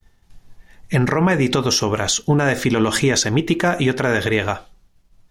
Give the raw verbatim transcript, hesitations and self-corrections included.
En Roma editó dos obras, una de filología semítica y otra de griega.